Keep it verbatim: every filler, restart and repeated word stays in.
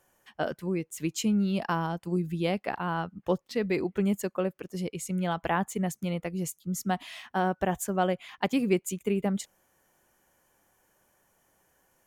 tvůj cvičení a tvůj věk a potřeby, úplně cokoliv, protože i si měla práci na směny, takže s tím jsme uh, pracovali a těch věcí, které tam